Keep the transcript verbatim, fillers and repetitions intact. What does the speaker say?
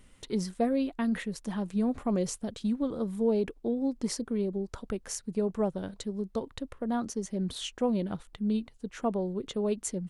is very anxious to have your promise that you will avoid all disagreeable topics with your brother till the doctor pronounces him strong enough to meet the trouble which awaits him.